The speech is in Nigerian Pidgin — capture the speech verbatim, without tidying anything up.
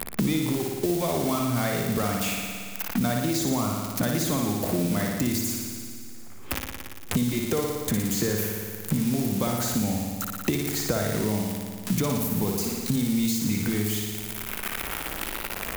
wey go over one high branch. Na this one na this one go cool my taste. Him dey talk to himself. He move back small, take style run, jump, but he miss the grapes.